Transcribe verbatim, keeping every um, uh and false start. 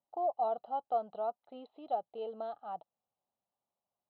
को अर्थतन्त्र कृषि र तेलमा आधारित